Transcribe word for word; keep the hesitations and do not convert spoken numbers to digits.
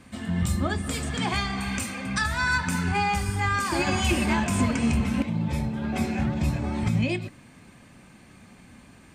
Musikk skal vi ha av henne.